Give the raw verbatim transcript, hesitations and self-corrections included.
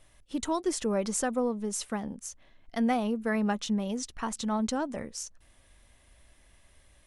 He told the story to several of his friends, and they, very much amazed, passed it on to others.